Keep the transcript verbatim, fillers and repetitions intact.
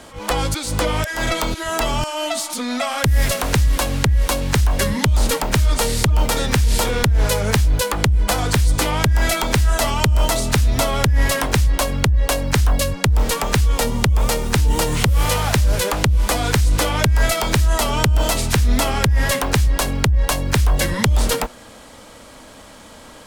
I just died in your arms tonight. It must have been something you said. I just died in your arms tonight. I just died in your arms tonight. It must have